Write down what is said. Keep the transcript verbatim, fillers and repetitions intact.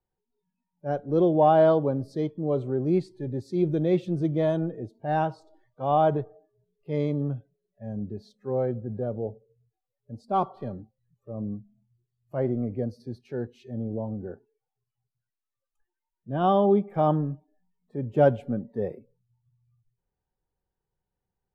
That little while when Satan was released to deceive the nations again is past. God came and destroyed the devil and stopped him from fighting against His church any longer. Now we come to Judgment Day.